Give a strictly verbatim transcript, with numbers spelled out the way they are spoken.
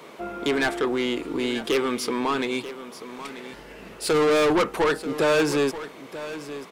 even after we, we gave him some money. So uh, what Pork does is